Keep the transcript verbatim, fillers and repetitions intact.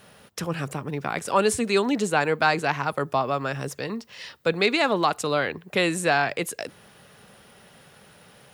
don't have that many bags. Honestly, the only designer bags I have are bought by my husband, but maybe I have a lot to learn because uh, it's